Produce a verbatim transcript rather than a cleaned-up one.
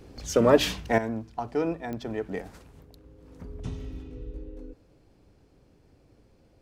so much and អរគុណ and ជម្រាបលា